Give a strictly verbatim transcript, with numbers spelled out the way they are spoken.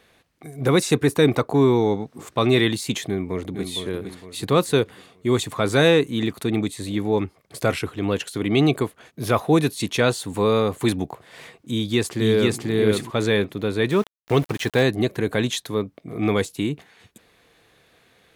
Давайте себе представим такую вполне реалистичную, может быть, может быть, может ситуацию. Иосиф Хазая или кто-нибудь из его старших или младших современников заходит сейчас в Facebook. И если, и если Иосиф Хазая туда зайдет, он прочитает некоторое количество новостей,